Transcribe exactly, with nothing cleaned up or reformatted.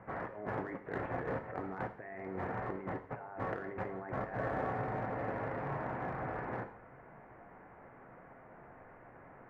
don't research this. I'm not saying you need to stop or anything like that.